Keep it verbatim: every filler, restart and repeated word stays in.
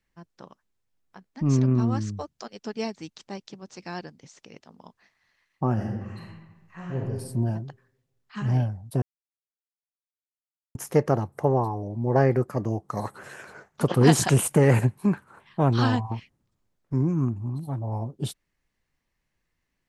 あと、あ、うー何しろパワースポん。ットにとりあえず行きたい気持ちがあるんですけれども、はい。はい。そうはい。ですね。また、はい。ねえ。じゃあ、つけたらパワーをもらえるかどうか、ちょっと意識して、あはい。の、うん、あの、